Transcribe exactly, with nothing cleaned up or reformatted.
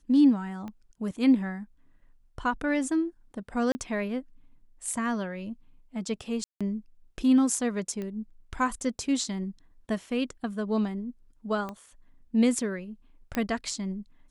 Meanwhile, within her, pauperism, the proletariat, salary, education, penal servitude, prostitution, the fate of the woman, wealth, misery, production,